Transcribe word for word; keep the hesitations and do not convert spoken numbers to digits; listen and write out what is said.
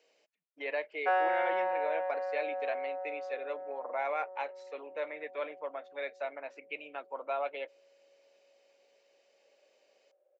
Y era que una vez yo entregaba el parcial, literalmente mi cerebro borraba absolutamente toda la información del examen, así que ni me acordaba que